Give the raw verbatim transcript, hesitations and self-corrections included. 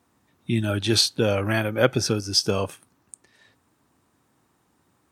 you know, just uh, random episodes of stuff.